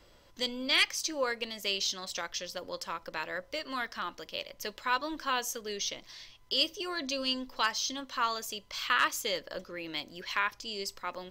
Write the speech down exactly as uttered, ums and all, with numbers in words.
The next two organizational structures that we'll talk about are a bit more complicated. So problem, cause, solution. If you are doing question of policy passive agreement, you have to use problem,